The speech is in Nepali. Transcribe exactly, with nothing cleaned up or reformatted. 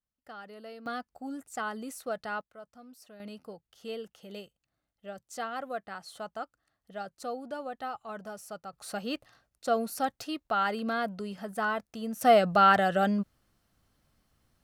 कार्यालयमा कुल चालिसवटा प्रथम श्रेणीको खेल खेले र चारवटा शतक र चौधवटा अर्धशतकसहित चौँसट्ठी पारीमा दुई हजार तिन सय बाह्र रन